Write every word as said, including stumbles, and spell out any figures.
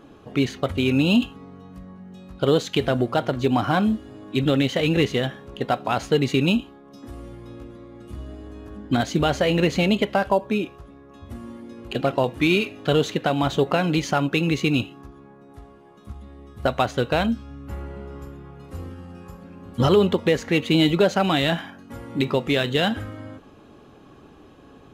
Kopi seperti ini. Terus kita buka terjemahan Indonesia Inggris ya. Kita paste di sini. Nah, si bahasa Inggrisnya ini kita copy. Kita copy, terus kita masukkan di samping di sini. Kita pastekan. Lalu untuk deskripsinya juga sama ya. Di copy aja.